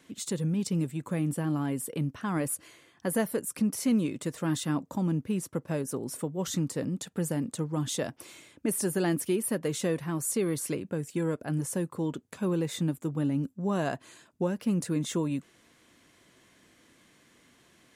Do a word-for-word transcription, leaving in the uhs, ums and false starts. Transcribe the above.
reached at a meeting of Ukraine's allies in Paris as efforts continue to thrash out common peace proposals for Washington to present to Russia. Mister Zelensky said they showed how seriously both Europe and the so-called coalition of the willing were, working to ensure Ukraine